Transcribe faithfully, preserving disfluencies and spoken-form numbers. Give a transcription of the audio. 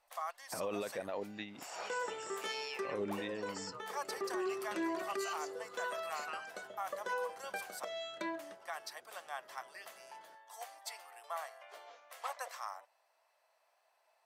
هقول لك انا، قول لي قول ليค่าใช้จ่ายในการทำความสะอาดในแต่ละครั้งอาจทำให้คุณเริ่มสงสัยการใช้พลังงานทางเลือกนี้คุ้มจริงหรือไม่มาตรฐาน